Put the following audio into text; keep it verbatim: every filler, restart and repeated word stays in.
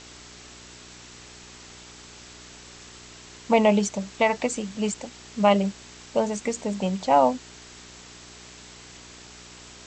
Bueno, listo, claro que sí, listo. Vale. Entonces que estés bien, chao.